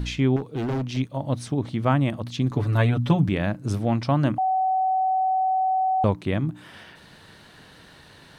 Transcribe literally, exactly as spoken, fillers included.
Sił ludzi o odsłuchiwanie odcinków na YouTubie z włączonym okiem.